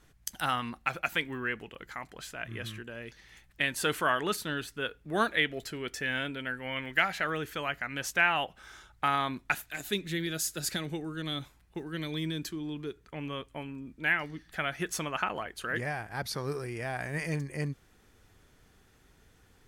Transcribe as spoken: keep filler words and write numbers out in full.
um, I, I think we were able to accomplish that mm-hmm. yesterday. And so for our listeners that weren't able to attend and are going, well, gosh, I really feel like I missed out. Um, I, I think, Jamie, that's that's kind of what we're gonna what we're gonna lean into a little bit on the on now. We kind of hit some of the highlights, right? Yeah, absolutely, yeah, and and. and